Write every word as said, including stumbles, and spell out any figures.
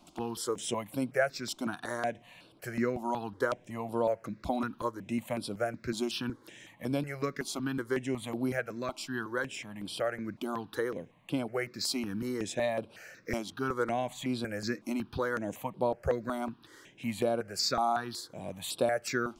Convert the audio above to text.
explosive. So I think that's just going to add to the overall depth, the overall component of the defensive end position. And then you look at some individuals that we had the luxury of redshirting, starting with Darrell Taylor. Can't wait to see him. He has had as good of an offseason as any player in our football program. He's added the size, uh, the stature,